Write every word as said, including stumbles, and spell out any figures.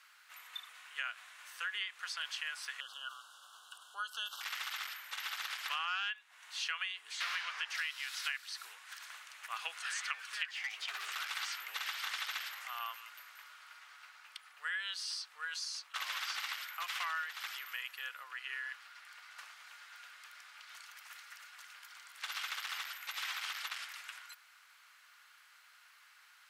You got thirty-eight percent chance to hit him. Worth it. Come on. Show me, show me what they trained you at sniper school. I hope that's not what they trained you at sniper school. Um, where's, where's, oh, how far can you make it over here?